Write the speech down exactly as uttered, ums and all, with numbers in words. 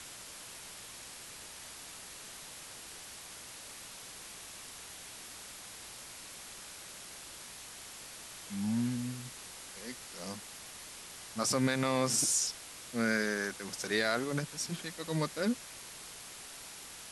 Mm, perfecto. Más o menos, eh, ¿te gustaría algo en específico como tal?